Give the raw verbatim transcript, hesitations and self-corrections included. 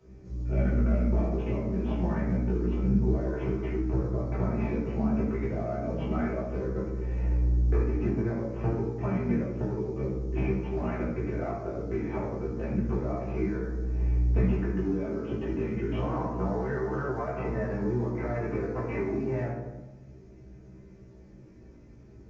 And then Bob was telling me this morning that there was a new wire search report about twenty ships lined up to get out. I know it's night out there, but if you could have a photo plane get a photo of the ships lined up to get out, that would be a hell of a thing to put out here. Think you could do that, or is it too dangerous? Oh, no, we're, we're watching that, and we will try to get a picture. We have